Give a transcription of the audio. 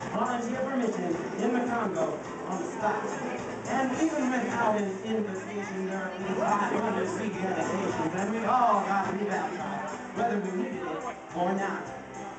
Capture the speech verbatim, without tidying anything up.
volunteer for missions in the Congo on the spot. And even without an invitation, there are five hundred sweet dedications, and we all got to be baptized, whether we needed it or not.